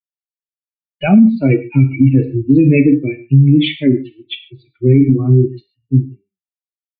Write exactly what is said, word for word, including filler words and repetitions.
Downside Abbey has been designated by English Heritage as a Grade One listed building.